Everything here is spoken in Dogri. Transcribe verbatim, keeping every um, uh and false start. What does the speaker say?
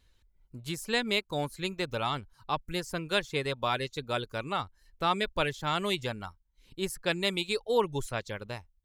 जिसलै में कौंसलिंग दे दुरान अपने संघर्शें दे बारे च गल्ल करनां तां में परेशान होई जन्नां। इस कन्नै मिगी होर गुस्सा चढ़दा ऐ।